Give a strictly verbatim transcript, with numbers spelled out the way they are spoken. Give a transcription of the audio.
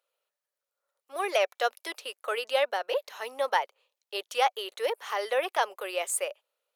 মোৰ লেপটপটো ঠিক কৰি দিয়াৰ বাবে ধন্যবাদ। এতিয়া এইটোৱে ভালদৰে কাম কৰি আছে।